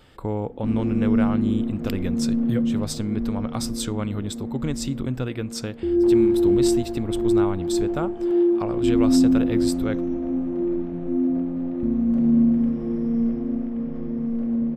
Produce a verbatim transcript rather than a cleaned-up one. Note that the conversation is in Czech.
jako o non-neurální inteligenci. Jo. Že vlastně my to máme asociovaný hodně s tou kognicí, tu inteligenci, s, tím, s tou myslí, s tím rozpoznáváním světa, ale že vlastně tady existuje